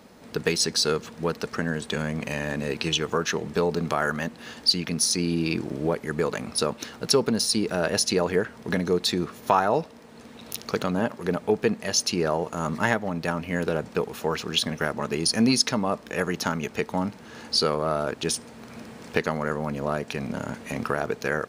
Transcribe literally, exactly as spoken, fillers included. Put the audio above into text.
the basics of what the printer is doing, and it gives you a virtual build environment so you can see what you're building. So let's open a C, uh, S T L here. We're going to go to File, click on that. We're going to open S T L. Um, I have one down here that I've built before, so we're just going to grab one of these. And these come up every time you pick one, so uh, just pick on whatever one you like and, uh, and grab it there.